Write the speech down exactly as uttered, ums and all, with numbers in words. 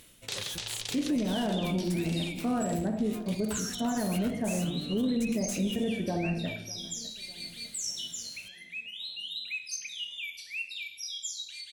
Sisumi ajaloohuviline Kaarel Mägi on võtnud Saaremaa metsarenduse uurimise endale südameasjaks.